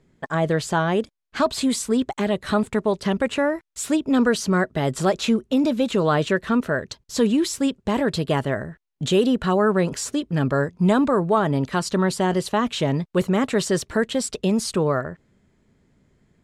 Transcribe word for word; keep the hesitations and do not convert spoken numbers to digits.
Either side helps you sleep at a comfortable temperature. Sleep Number smart beds let you individualize your comfort so you sleep better together. J D Power ranks Sleep Number number one in customer satisfaction with mattresses purchased in-store.